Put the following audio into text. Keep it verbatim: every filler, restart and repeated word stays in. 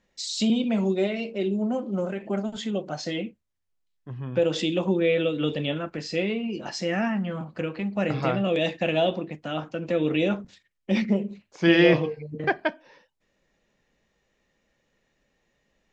Sí, me jugué el uno, no recuerdo si lo pasé, Ujú. pero sí lo jugué, lo, lo tenía en la P C hace años, creo que en cuarentena lo Ajá. había descargado porque estaba bastante aburrido y lo Sí. jugué.